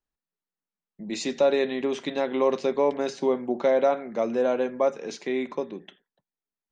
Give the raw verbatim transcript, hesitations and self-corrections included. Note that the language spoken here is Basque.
Bisitarien iruzkinak lortzeko mezuen bukaeran galderaren bat eskegiko dut.